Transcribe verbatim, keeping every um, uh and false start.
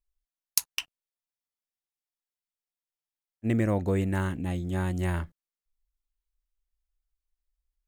nĩ mĩrongo ĩna na inyanya.